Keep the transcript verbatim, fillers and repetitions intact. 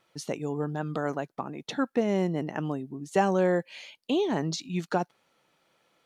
that you'll remember, like Bonnie Turpin and Emily Wu Zeller, and you've got